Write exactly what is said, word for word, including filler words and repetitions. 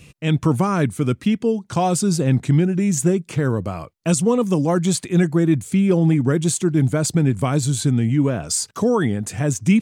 and provide for the people, causes, and communities they care about. As one of the largest integrated fee-only registered investment advisors in the U S, Corient has deep